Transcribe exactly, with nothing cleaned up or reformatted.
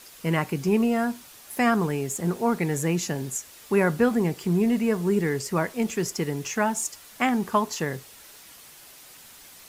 In academia, families, and organizations, we are building a community of leaders who are interested in trust and culture.